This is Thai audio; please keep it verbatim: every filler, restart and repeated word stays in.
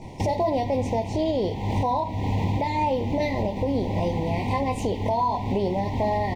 เชื้อตัวนี้เป็นเชื้อที่พบได้มากในผู้หญิงอะไรอย่างเงี้ยถ้ามาฉีดก็ดีมากๆ